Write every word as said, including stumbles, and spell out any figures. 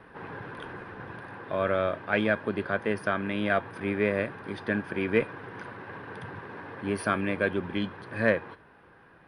और आइए आपको दिखाते हैं, सामने ही आप फ्रीवे है, ईस्टर्न फ्रीवे। ये सामने का जो ब्रिज है